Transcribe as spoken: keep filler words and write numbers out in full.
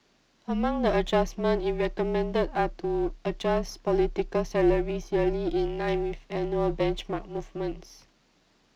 among the adjustments it recommended are to adjust political salaries yearly in line with annual benchmark movements